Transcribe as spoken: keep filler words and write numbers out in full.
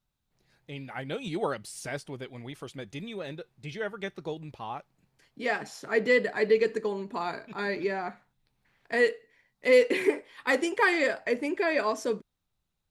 And I know you were obsessed with it when we first met. Didn't you end? Did you ever get the golden pot? Yes, I did. I did get the golden pot. I yeah. It it I think I I think I also